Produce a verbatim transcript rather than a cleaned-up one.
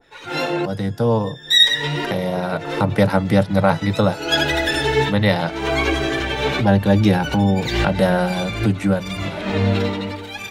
Waktu itu kayak hampir-hampir nyerah gitulah. Cuman ya balik lagi ya, aku ada tujuan